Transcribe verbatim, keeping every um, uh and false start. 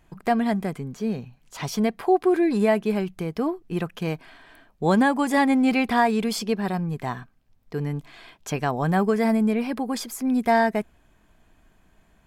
덕담을 한다든지 자신의 포부를 이야기할 때도 이렇게 원하고자 하는 일을 다 이루시기 바랍니다. 또는 제가 원하고자 하는 일을 해보고 싶습니다.